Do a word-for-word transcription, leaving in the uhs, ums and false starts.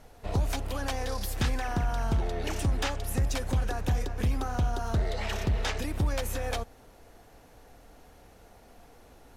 O fut până rup spina, niciun top zece, coarda ta-i prima. Tripul e zero.